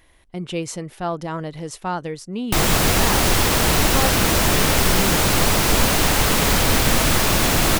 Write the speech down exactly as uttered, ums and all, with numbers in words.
and Jason fell down at his father's knees.